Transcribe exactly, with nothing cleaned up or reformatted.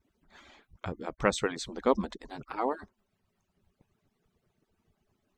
a, a press release from the government in an hour.